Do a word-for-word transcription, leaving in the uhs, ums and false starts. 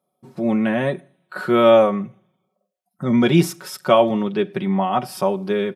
spune că îmi risc scaunul de primar sau de